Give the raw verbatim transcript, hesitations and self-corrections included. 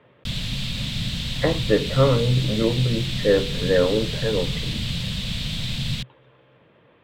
At the time, Newbury served their own penalties.